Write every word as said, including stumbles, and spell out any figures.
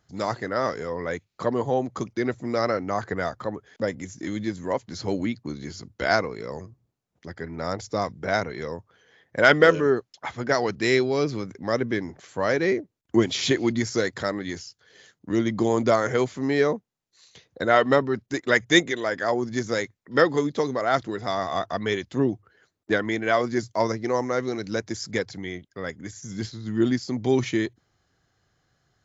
knocking out, yo. Like coming home, cook dinner from Nana, knocking out. Coming like it's, it was just rough. This whole week was just a battle, yo. Like a nonstop battle, yo. And I remember yeah. I forgot what day it was. It might have been Friday when shit would just like kind of just really going downhill for me, yo. And I remember th- like thinking like I was just like remember when we talked about afterwards how I, I made it through. Yeah, I mean, and I was just, I was like, you know, I'm not even gonna let this get to me. Like, this is, this is really some bullshit.